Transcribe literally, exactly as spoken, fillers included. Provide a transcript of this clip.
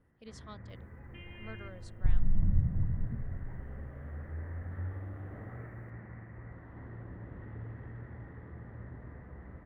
It is haunted. Murderer's ground.